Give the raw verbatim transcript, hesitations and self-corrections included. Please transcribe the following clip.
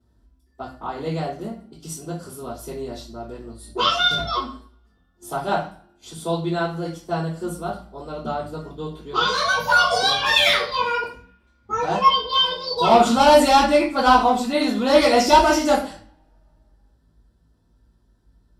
Bak aile geldi. İkisinde kızı var. Senin yaşında haberin olsun. Sakar. Şu sol binada da iki tane kız var. Onlara daha önce de burada oturuyorlar. Komşulara ziyarete gitme. Daha komşu değiliz. Buraya gel. Eşya taşıyacağız.